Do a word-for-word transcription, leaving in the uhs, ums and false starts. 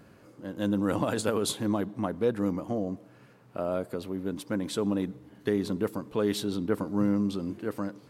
and, and then realized I was in my, my bedroom at home because uh, we've been spending so many days in different places and different rooms and different